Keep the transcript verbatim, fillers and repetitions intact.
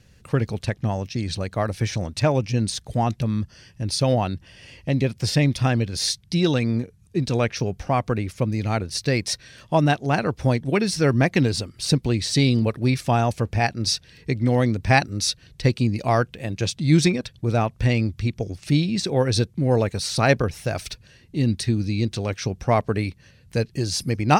critical technologies like artificial intelligence, quantum, and so on. And yet at the same time, it is stealing intellectual property from the United States. On that latter point, what is their mechanism? Simply seeing what we file for patents, ignoring the patents, taking the art and just using it without paying people fees? Or is it more like a cyber theft into the intellectual property that is maybe not